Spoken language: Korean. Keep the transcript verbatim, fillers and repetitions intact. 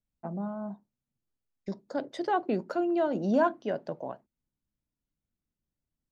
아마 육 학 초등학교 육 학년 이 학기였던 것 같